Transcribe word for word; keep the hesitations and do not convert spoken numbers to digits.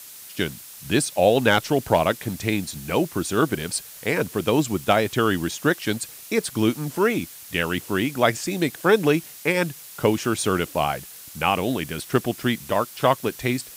This all-natural product contains no preservatives, and for those with dietary restrictions, it's gluten-free, dairy-free, glycemic-friendly, and kosher certified. Not only does Triple Treat dark chocolate taste